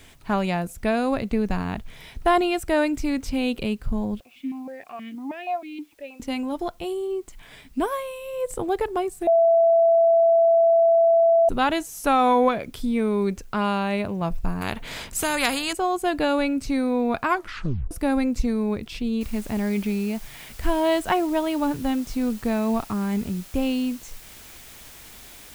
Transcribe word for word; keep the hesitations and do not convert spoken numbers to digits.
Hell yes, go do that. Then he is going to take a cold shower on Mariah Reed painting level eight. Nice! Look at my sis. That is so cute. I love that. So yeah, he is also going to actually going to cheat his energy because I really want them to go on a date.